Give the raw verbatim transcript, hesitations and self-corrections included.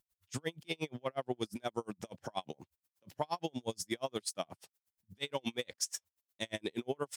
drinking and whatever was never the problem. The problem was the other stuff. They don't mix. And in order